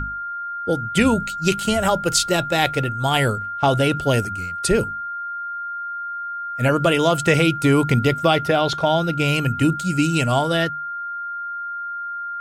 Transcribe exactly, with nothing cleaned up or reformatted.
Well, Duke, you can't help but step back and admire how they play the game, too. And everybody loves to hate Duke, and Dick Vitale's calling the game, and Dookie V and all that.